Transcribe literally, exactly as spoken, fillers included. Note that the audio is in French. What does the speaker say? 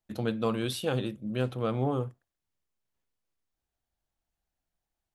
est tombé dedans lui aussi, hein, il est bien tombé amoureux.